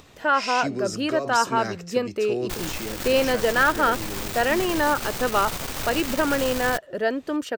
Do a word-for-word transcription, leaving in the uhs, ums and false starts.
गभीरताः विद्यन्ते इति, तेन जनाः तरणेन अथवा परिभ्रमणेन रन्तुं शक्नुवन्ति।